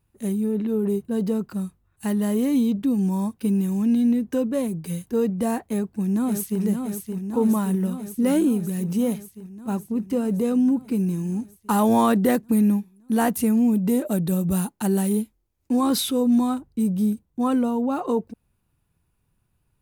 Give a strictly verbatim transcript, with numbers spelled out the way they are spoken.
ẹ̀yin olóore lọ́jọ́ kan. Àlàyé yìí dùn mọ́ Kìnìún nínú tó bẹ́ẹ̀ gẹ́ tó dá ẹkùn náà sílẹ̀ kó máa lọ. Lẹ́yìn ìgbà díẹ̀, pàkúté ọdẹ mú Kìnìún. Àwọn ọdẹ pinnu láti mú un dé ọ̀dọ̀ ọba àlàyé. Wọ́n so mọ́ igi, wọ́n lọ wá okùn